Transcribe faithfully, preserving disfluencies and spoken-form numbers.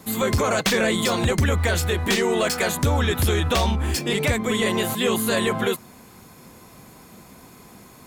Свой город и район, люблю каждый переулок, каждую улицу и дом. И как бы я ни злился, люблю